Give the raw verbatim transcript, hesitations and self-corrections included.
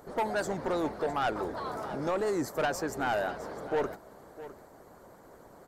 pongas un producto malo, no le disfraces nada, porque